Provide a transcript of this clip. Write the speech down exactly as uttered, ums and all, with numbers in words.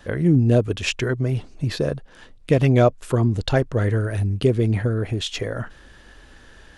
"You never disturb me," he said, getting up from the typewriter and giving her his chair.